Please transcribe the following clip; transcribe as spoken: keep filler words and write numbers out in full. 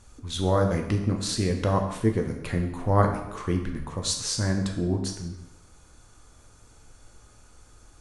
was why they did not see a dark figure that came quietly creeping across the sand towards them.